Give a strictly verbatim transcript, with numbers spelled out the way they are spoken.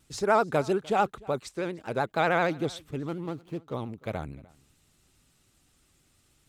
اسرا غزل چھِ اکھ پاکستٲنۍ اداکارہ یۄس فلمن منٛز چھِ کٲم کران۔